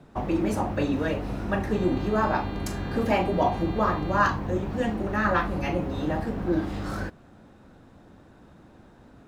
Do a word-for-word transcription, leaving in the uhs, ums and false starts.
ปีไม่สองปีเว้ยมันคืออยู่ที่ว่าแบบคือแฟนกูบอกทุกวันว่าเอ้ยเพื่อนกูน่ารักอย่างนั้นอย่างนี้แล้วคือกู